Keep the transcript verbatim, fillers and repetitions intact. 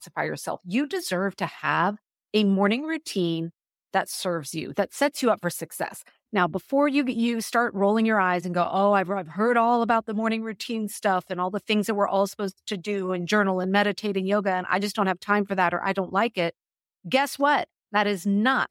detoxify yourself. You deserve to have a morning routine that serves you, that sets you up for success. Now, before you you start rolling your eyes and go, oh, I've, I've heard all about the morning routine stuff and all the things that we're all supposed to do and journal and meditate and yoga, and I just don't have time for that or I don't like it. Guess what? That is not